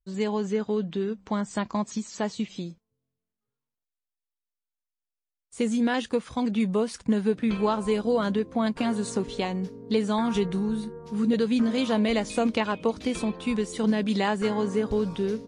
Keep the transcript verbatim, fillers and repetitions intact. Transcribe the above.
zéro zéro deux point cinquante-six Ça suffit. Ces images que Franck Dubosc ne veut plus voir. zéro un deux point quinze Sofiane, Les Anges douze, vous ne devinerez jamais la somme qu'a rapporté son tube sur Nabila. zéro zéro deux